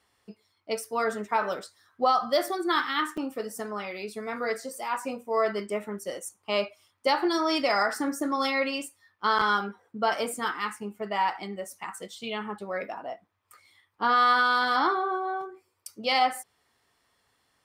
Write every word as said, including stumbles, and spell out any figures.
explorers and travelers. Well, this one's not asking for the similarities. Remember, it's just asking for the differences, okay? Definitely there are some similarities, um, but it's not asking for that in this passage, so you don't have to worry about it. Uh, yes.